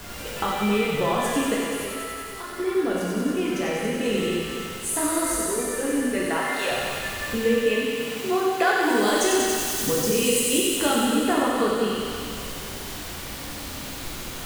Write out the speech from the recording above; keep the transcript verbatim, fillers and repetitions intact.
अपने बॉस की तरफ से अपने मजमून के जायजे के लिए सांस रोककर इंतजार किया, लेकिन वो तब हुआ जब मुझे इसकी कम ही तवक्को थी।